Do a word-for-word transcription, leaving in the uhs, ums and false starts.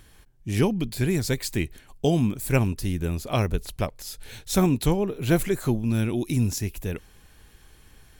Jobb trehundrasextio om framtidens arbetsplats. Samtal, reflektioner och insikter